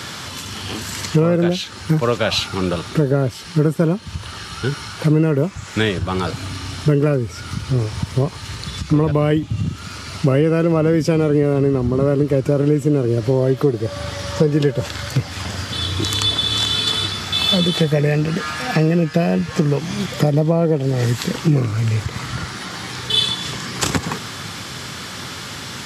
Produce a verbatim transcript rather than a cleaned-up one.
പ്രകാശ് മണ്ഡൽ. പ്രകാശ് എവിടെ സ്ഥലം? തമിഴ്നാടോ? ബംഗാൾ ബംഗ്ലാദേശ്. അപ്പോൾ നമ്മളെ ബായി ബായി ഏതായാലും വല വീശാൻ ഇറങ്ങിയതാണ്, നമ്മളേതായാലും കേറ്റാ റിലീസിന് ഇറങ്ങി. അപ്പോൾ വായിക്ക് കൊടുക്കുക സഞ്ചിലിട്ടോ. അതൊക്കെ കളയാണ്ടിട്ട് അങ്ങനെ ഇട്ടാത്തുള്ളൂ, തലഭാഗടനായിട്ട്.